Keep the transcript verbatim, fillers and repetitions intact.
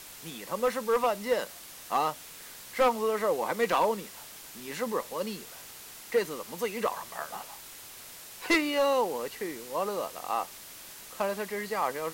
你他妈是不是犯贱啊？上次的事我还没找你呢，你是不是活腻了？这次怎么自己找上门来了？嘿呀，我去，我乐了啊！看来他这是架势要